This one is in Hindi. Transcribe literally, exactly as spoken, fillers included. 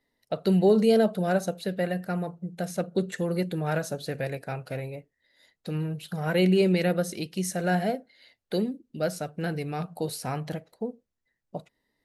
अब तुम बोल दिया ना, अब तुम्हारा सबसे पहले काम, अपना सब कुछ छोड़ के तुम्हारा सबसे पहले काम करेंगे। तुम्हारे लिए मेरा बस एक ही सलाह है, तुम बस अपना दिमाग को शांत रखो और